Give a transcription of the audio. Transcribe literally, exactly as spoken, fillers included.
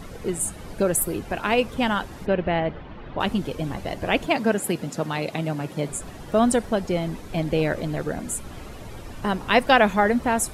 is go to sleep. But I cannot go to bed. Well, I can get in my bed, but I can't go to sleep until my I know my kids' phones are plugged in and they are in their rooms. Um, I've got a hard and fast